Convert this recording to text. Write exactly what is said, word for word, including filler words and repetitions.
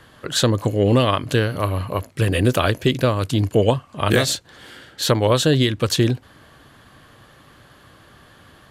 som er coronaramte, og, og blandt andet dig, Peter, og din bror, Anders, ja. som også hjælper til.